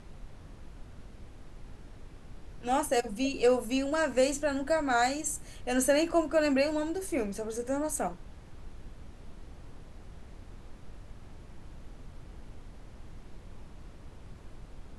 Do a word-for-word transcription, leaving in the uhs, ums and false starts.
Nossa, eu vi, eu vi uma vez pra nunca mais. Eu não sei nem como que eu lembrei o nome do filme, só pra você ter uma noção.